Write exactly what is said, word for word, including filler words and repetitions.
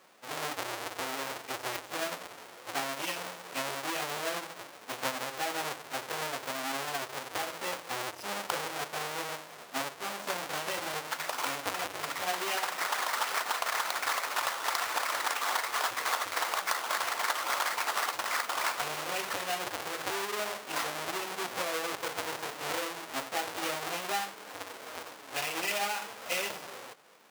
Ezequiel también envía a Job y cuando estaban a toda la comunidad a hacer parte, a las cinco de la tarde, Alfonso Entradero entró a Italia. Al reiterar su repudio y como bien dijo Adolfo Pérez Escobar y Patria Unida, la idea es